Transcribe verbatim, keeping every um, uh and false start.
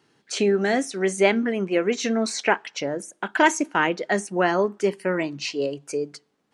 Tumors resembling the original structures are classified as well differentiated.